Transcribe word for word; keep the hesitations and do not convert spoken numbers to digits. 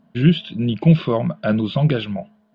juste ni conforme à nos engagements.